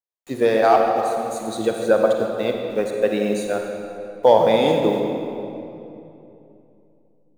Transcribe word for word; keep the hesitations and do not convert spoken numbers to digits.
tiver apto, assim, se você já fizer há bastante tempo, tiver experiência correndo,